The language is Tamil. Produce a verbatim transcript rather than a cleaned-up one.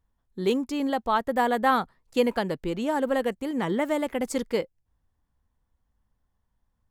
லிங்க்ட்இன்ல பார்த்ததால தான் எனக்கு அந்த பெரிய அலுவலகத்தில் நல்ல வேலை கிடைச்சிருக்கு.